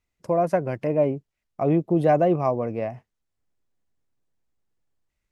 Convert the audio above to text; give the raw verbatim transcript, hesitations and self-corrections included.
थोड़ा सा घटेगा ही। अभी कुछ ज्यादा ही भाव बढ़ गया है।